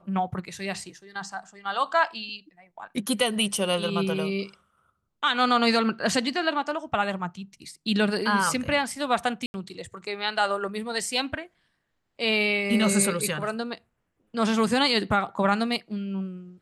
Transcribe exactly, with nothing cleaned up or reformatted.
no, porque soy así, soy una, soy una loca y me da igual. ¿Y qué te han dicho el dermatólogo? Y... Ah, no, no, no he ido al... O sea, yo he ido al dermatólogo para la dermatitis y los de... ah, siempre okay. han sido bastante inútiles porque me han dado lo mismo de siempre. Eh... Y no se soluciona. Cobrándome... No se soluciona y cobrándome un, un,